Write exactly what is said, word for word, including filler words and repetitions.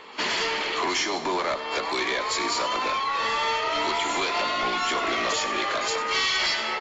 Хрущев был рад такой реакции Запада. Хоть в этом мы утерли нос американцам.